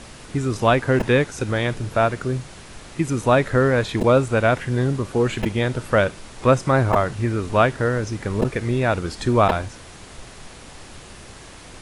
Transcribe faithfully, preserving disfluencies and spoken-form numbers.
"He's as like her, Dick," said my aunt emphatically. "He's as like her as she was that afternoon before she began to fret. Bless my heart, he's as like her as he can look at me out of his two eyes."